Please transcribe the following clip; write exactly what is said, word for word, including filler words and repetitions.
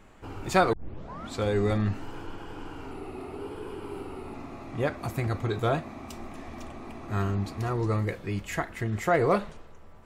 It's out of the so um, yep, I think I put it there. And now we'll go and get the tractor and trailer